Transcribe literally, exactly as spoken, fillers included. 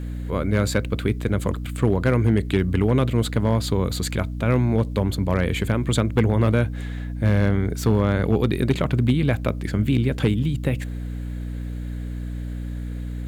När jag har sett på Twitter när folk frågar om hur mycket belånade de ska vara så, så skrattar de åt de som bara är tjugofem procent belånade. Eh, så, och det, det är klart att det blir lätt att liksom vilja ta i lite extra.